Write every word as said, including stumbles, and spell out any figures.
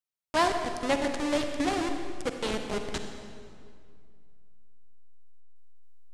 Well, it's never too late to learn.